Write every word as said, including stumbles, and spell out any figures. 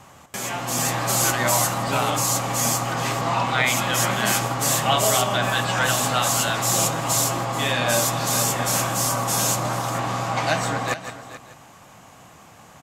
I ain't doing that. I'll drop that bitch right on top of that. Yeah. That's ridiculous.